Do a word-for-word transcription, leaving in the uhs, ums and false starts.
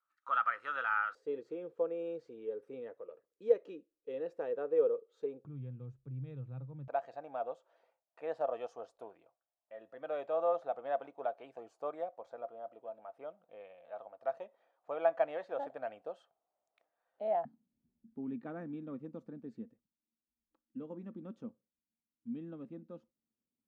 con la aparición de las Silk Symphonies y el cine a color. Y aquí, en esta edad de oro, se incluyen los primeros largometrajes animados que desarrolló su estudio. El primero de todos, la primera película que hizo historia, por ser la primera película de animación, eh, largometraje, fue Blancanieves y los siete enanitos. Ea. Publicada en mil novecientos treinta y siete. Luego vino Pinocho, mil novecientos